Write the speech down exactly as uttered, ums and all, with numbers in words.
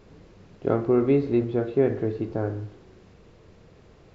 John Purvis Lim Seok Hui and Tracey Tan